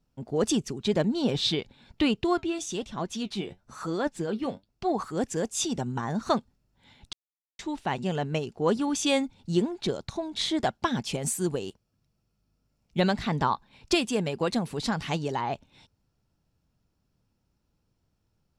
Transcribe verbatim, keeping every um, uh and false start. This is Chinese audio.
国际组织的蔑视，对多边协调机制合则用，不合则弃的蛮横，初反映了美国优先、赢者通吃的霸权思维。人们看到，这届美国政府上台以来，